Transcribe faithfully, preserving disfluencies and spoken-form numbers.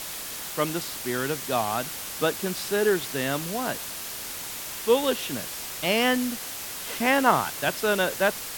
from the Spirit of God, but considers them what? Foolishness. And cannot. That's, an, uh, that's